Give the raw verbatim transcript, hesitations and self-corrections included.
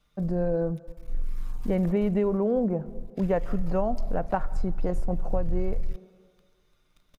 De... Il y a une vidéo longue où il y a tout dedans, la partie pièce en trois D,